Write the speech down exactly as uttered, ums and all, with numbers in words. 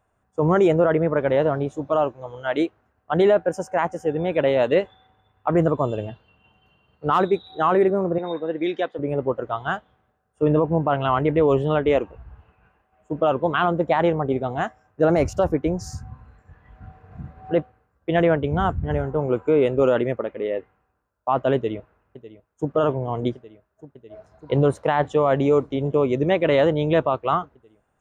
So முன்னாடி எந்த ஒரு அடிமைப்பட கிடையாது, வண்டி சூப்பராக இருக்குங்க. முன்னாடி வண்டியில் பெருசாக ஸ்க்ராச்சஸ் எதுவுமே கிடையாது. அப்படி இந்த பக்கம் வந்துடுங்க. நாலு பிக் நாலு வீலுக்கும் பார்த்தீங்கன்னா உங்களுக்கு வந்துட்டு வீல் கேப்ஸ் அப்படிங்கிறது போட்டிருக்காங்க. ஸோ இந்த பக்கமும் பாருங்களேன், வண்டி அப்படியே ஒரிஜினாலிட்டியாக இருக்கும், சூப்பராக இருக்கும். மேலே வந்து கேரியர் மாட்டியிருக்காங்க, இதெல்லாமே எக்ஸ்ட்ரா ஃபிட்டிங்ஸ். அப்படியே பின்னாடி வந்துட்டிங்கன்னா பின்னாடி வந்துட்டு உங்களுக்கு எந்த ஒரு அடிமைப்பட கிடையாது, பார்த்தாலே தெரியும் தெரியும் சூப்பராக இருக்குங்க. வண்டிக்கு தெரியும் சூப்பர் தெரியும், எந்த ஒரு ஸ்க்ராச்சோ அடியோ டின்ட்டோ எதுவுமே கிடையாது, நீங்களே பார்க்கலாம் தெரியும்.